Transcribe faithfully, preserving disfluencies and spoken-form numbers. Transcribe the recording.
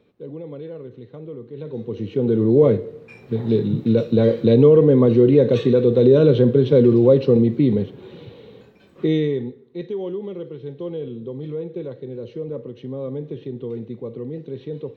De alguna manera reflejando lo que es la composición del Uruguay. La, la, la enorme mayoría, casi la totalidad de las empresas del Uruguay son MIPYMES. Eh, este volumen representó en el dos mil veinte la generación de aproximadamente ciento veinticuatro mil trescientos